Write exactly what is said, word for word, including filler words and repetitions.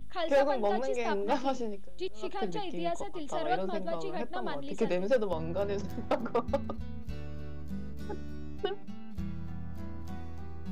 결국 먹는 게 응답하시니까 शिखांच्या इतिहासातील सर्वात महत्त्वाची घटना मानली जाते. 냄새도 망간에서 하고